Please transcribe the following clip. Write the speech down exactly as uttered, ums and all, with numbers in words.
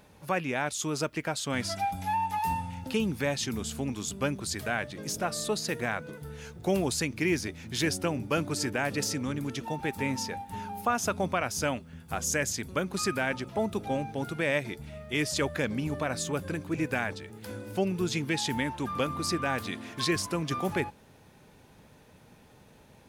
avaliar suas aplicações. Quem investe nos fundos Banco Cidade está sossegado. Com ou sem crise, gestão Banco Cidade é sinônimo de competência. Faça a comparação. Acesse banco cidade ponto com ponto br. Este é o caminho para a sua tranquilidade. Fundos de investimento Banco Cidade. Gestão de competência.